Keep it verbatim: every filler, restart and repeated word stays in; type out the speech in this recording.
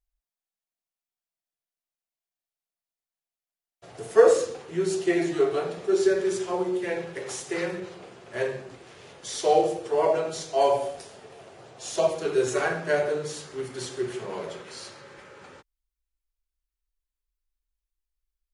The first use case we are going to present is how we can extend and solve problems of software design patterns with description logics.